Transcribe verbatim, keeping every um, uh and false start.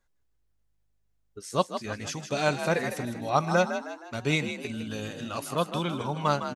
بالظبط، يعني شوف بقى الفرق في المعامله ما بين ال- الافراد دول اللي هم